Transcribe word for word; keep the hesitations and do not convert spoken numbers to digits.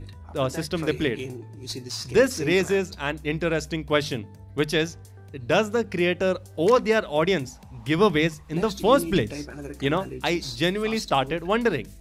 uh, system they played. Again, you see this this raises an interesting question, which is, does the creator owe their audience giveaways in Next, the first place? You know, I genuinely started wondering.